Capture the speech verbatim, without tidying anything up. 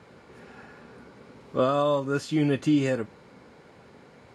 Well, this Unity had a